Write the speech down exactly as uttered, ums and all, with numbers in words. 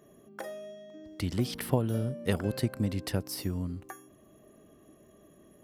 Die lichtvolle Erotik-Meditation